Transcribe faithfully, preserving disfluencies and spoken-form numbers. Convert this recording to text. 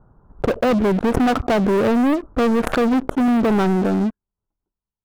ke eble ĝismortabueno povus trovi tiun demandon.